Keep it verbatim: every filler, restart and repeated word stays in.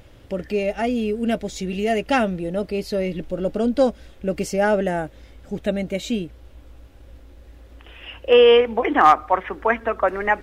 porque hay una posibilidad de cambio, ¿no? Que eso es por lo pronto lo que se habla justamente allí. Eh, bueno, por supuesto, con una